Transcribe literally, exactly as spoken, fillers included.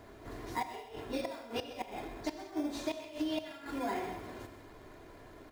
अरे ये तो अंग्रेज है, चलो पूछते हैं कि ये नाम क्यों है।